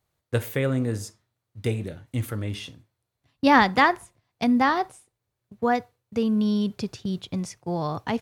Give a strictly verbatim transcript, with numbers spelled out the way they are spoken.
The failing is data, information. Yeah, that's and that's what they need to teach in school. I